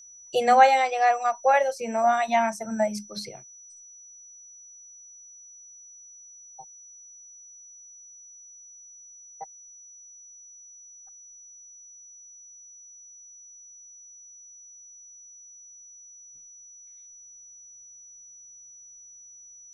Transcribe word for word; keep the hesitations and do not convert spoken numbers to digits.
y no vayan a llegar a un acuerdo, si no vayan a hacer una discusión.